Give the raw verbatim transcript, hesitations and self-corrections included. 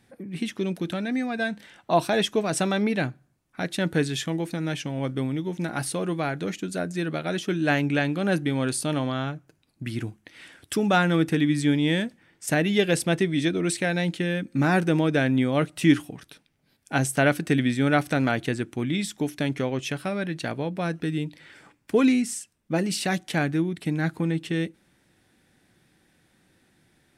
هیچ کدوم کوتاه نمی اومدن. آخرش گفت اصلا من میرم. هرچند پزشکان گفتن نه شما باید بمونی، گفت نه، عصا رو برداشت و زد زیر بغلش و لنگ لنگان از بیمارستان آمد بیرون. تو برنامه تلویزیونیه سریع یه قسمت ویژه درست کردن که مرد ما در نیویورک تیر خورد. از طرف تلویزیون رفتن مرکز پلیس، گفتن که آقا چه خبره، جواب باید بدین. پلیس ولی شک کرده بود که نکنه که